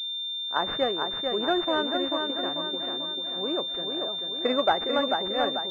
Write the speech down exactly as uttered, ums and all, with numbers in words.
아시아인, 아시아인 뭐 이런 사람들이 섞이지 않은 게 거의 없잖아요. 그리고 마지막에 보면